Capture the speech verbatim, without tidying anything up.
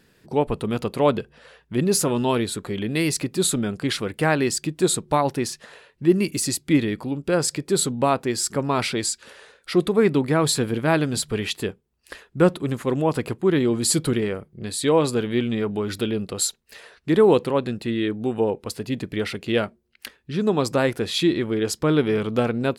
Kuopa tuomet atrodė. Vieni savanoriai su kailiniais, kiti su menkai švarkeliais, kiti su paltais, vieni įsispyrė į klumpes, kiti su batais, kamašais, šautuvai daugiausia virvelėmis parišti. Bet uniformuotą kepurę jau visi turėjo, nes jos dar Vilniuje buvo išdalintos. Geriau atrodintieji buvo pastatyti prieš akiją. Žinomas daiktas ši įvairiaspalvė ir dar net